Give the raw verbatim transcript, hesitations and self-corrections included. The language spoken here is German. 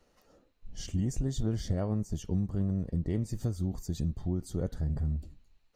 Schließlich will Sharon sich umbringen, indem sie versucht, sich im Pool zu ertränken.